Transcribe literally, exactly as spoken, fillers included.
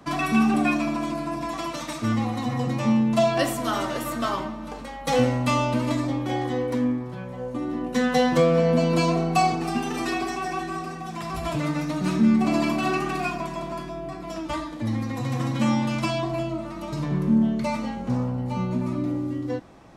اسمعوا اسمعوا